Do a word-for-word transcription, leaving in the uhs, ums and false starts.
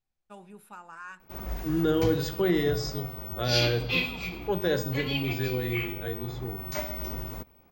Já ouviu falar? Não, eu desconheço. Ah, o que acontece no dia do museu aí, aí no sul?